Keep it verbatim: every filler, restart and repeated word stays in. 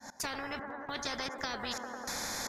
जानू ने बहुत ज़्यादा इसका